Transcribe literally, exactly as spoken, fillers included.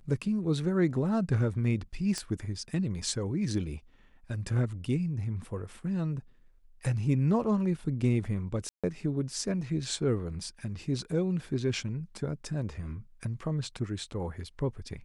The king was very glad to have made peace with his enemy so easily, and to have gained him for a friend, and he not only forgave him, but said he would send his servants and his own physician to attend him, and promised to restore his property.